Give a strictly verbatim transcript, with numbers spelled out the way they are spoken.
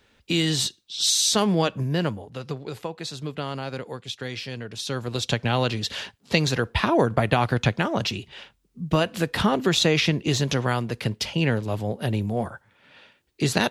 is somewhat minimal. The, the, the focus has moved on either to orchestration or to serverless technologies, things that are powered by Docker technology. But the conversation isn't around the container level anymore. Is that